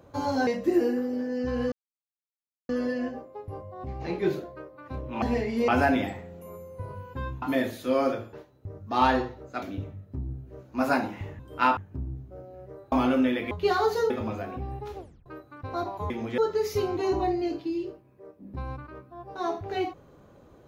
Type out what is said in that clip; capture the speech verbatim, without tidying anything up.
Thank you sir. मजा नहीं आया, में सुर बाल सब नहीं है, मजा नहीं आया। आप मालूम नहीं लेकिन क्या सर तो मजा नहीं आया। मुझे तो सिंगर बनने की आपका